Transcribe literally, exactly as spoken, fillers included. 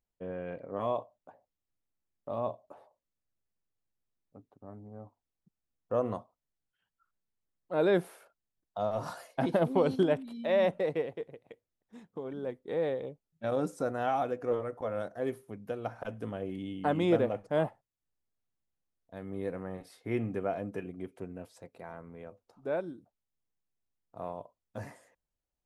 آه، راء. راء. رانيا. رنا. ألف. اه. بقول لك ايه بقول لك ايه يا بص انا هقعد اقرا وراك ورا الف والدال لحد ما يبان أميرة. لك ها. صح. امير ماشي. هند بقى انت اللي جبته لنفسك يا عم، يلا. دل. اه.